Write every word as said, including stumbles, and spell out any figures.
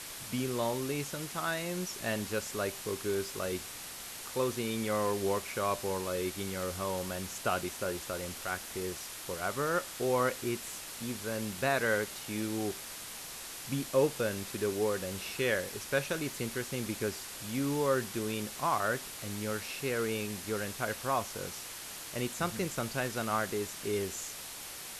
be lonely sometimes and just like focus, like closing in your workshop or like in your home and study, study, study and practice forever, or it's even better to be open to the world and share. Especially it's interesting because you are doing art and you're sharing your entire process, and it's something mm-hmm. sometimes an artist is